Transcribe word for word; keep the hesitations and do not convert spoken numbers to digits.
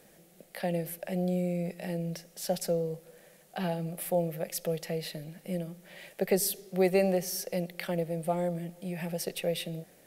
kind of a new and subtle um, form of exploitation, you know, because within this in kind of environment, you have a situation